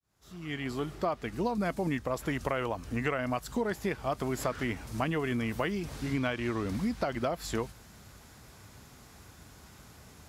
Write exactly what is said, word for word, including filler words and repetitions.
И результаты. Главное помнить простые правила. Играем от скорости, от высоты. Маневренные бои игнорируем. И тогда все.